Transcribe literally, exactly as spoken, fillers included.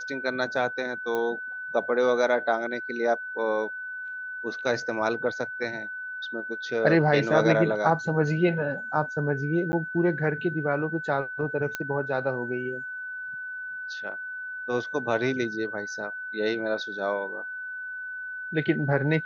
Testing करना चाहते हैं तो कपड़े वगैरह टांगने के लिए आप अ, उसका इस्तेमाल कर सकते हैं। उसमें कुछ अरे भाई पिन साहब, वगैरह लेकिन लगा आप के। समझिए ना, आप समझिए वो पूरे घर की दीवारों पे चारों तरफ से बहुत ज्यादा हो गई है। अच्छा, तो उसको भर ही लीजिए भाई साहब, यही मेरा सुझाव होगा। लेकिन भरने